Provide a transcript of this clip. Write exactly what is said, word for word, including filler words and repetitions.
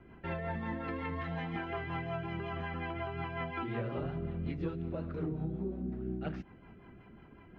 Пила идет по кругу.